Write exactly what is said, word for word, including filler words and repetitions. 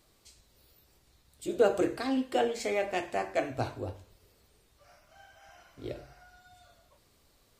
Sudah berkali-kali saya katakan bahwa ya,